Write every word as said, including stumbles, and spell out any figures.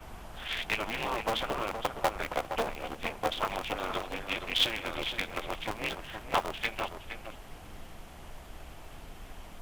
Y lo mismo me pasa con el con el cartón, que pasamos en el dos mil dieciséis de doscientos ocho mil a doscientos